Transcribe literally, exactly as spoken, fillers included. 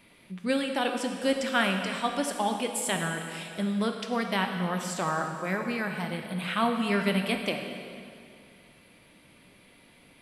really thought it was a good time to help us all get centered and look toward that North Star, where we are headed and how we are going to get there.